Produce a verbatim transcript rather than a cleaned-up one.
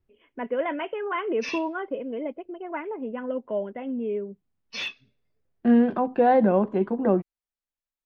Mà kiểu là mấy cái quán địa phương á thì em nghĩ là chắc mấy cái quán đó thì dân local người ta ăn nhiều. Ừ, ok, được, chị cũng được.